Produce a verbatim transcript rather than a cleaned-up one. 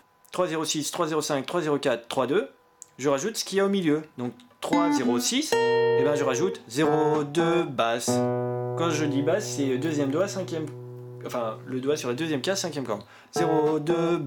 trois zéro six, trois zéro cinq, trois zéro quatre, trois deux, je rajoute ce qu'il y a au milieu. Donc trois zéro six, et ben je rajoute zéro deux basse. Quand je dis basse, c'est deuxième doigt, cinquième, enfin le doigt sur la deuxième case, cinquième corde. zéro deux